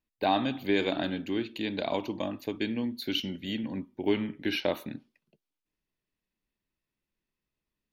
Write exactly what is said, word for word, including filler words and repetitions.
Damit wäre eine durchgehende Autobahnverbindung zwischen Wien und Brünn geschaffen.